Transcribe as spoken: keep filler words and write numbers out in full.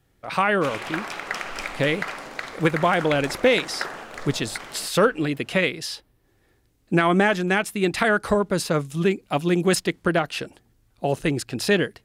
hierarchy, okay, with the Bible at its base, which is certainly the case. Now imagine that's the entire corpus of, ling of linguistic production, all things considered.